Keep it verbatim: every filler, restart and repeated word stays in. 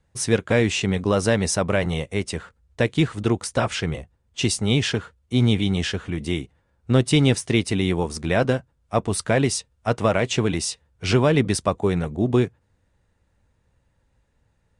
сверкающими глазами собрание этих, таких вдруг ставшими, честнейших и невиннейших людей, но те не встретили его взгляда, опускались, отворачивались, жевали беспокойно губы,